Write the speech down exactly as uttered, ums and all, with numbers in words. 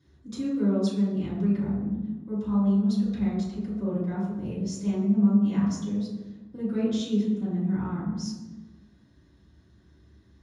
The two girls were in the Embry garden, where Pauline was preparing to take a photograph of Ava standing among the asters with a great sheaf of them in her arms.